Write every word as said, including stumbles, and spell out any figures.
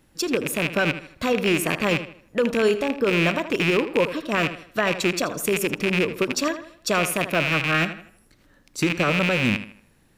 chất lượng sản phẩm thay vì giá thành, đồng thời tăng cường nắm bắt thị hiếu của khách hàng và chú trọng xây dựng thương hiệu vững chắc cho sản phẩm hàng hóa. chín tháng năm hai nghìn